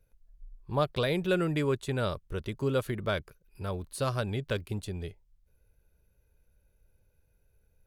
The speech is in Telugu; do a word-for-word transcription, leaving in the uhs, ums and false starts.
మా క్లయింట్ల నుండి వచ్చిన ప్రతికూల ఫీడ్బ్యాక్ నా ఉత్సాహాన్ని తగ్గించింది.